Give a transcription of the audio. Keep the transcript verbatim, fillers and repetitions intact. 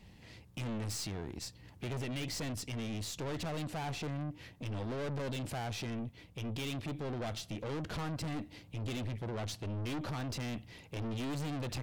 in this series, because it makes sense in a storytelling fashion, in a lore building fashion, in getting people to watch the old content, in getting people to watch the new content, and using the